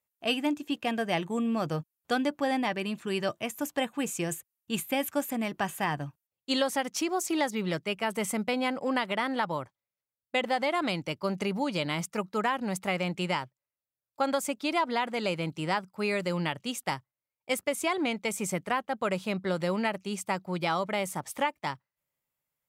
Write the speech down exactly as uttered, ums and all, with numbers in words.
e identificando de algún modo dónde pueden haber influido estos prejuicios y sesgos en el pasado. Y los archivos y las bibliotecas desempeñan una gran labor. Verdaderamente contribuyen a estructurar nuestra identidad. Cuando se quiere hablar de la identidad queer de un artista, especialmente si se trata, por ejemplo, de un artista cuya obra es abstracta,